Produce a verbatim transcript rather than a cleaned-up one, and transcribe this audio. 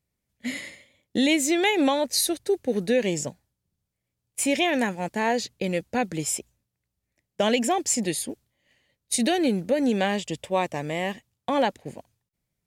Les humains mentent surtout pour deux raisons. Tirer un avantage et ne pas blesser. Dans l'exemple ci-dessous, tu donnes une bonne image de toi à ta mère en l'approuvant.